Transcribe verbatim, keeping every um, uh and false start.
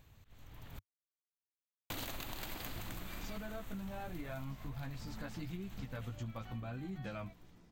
Saudara pendengar yang Tuhan Yesus kasihi, kita berjumpa kembali dalam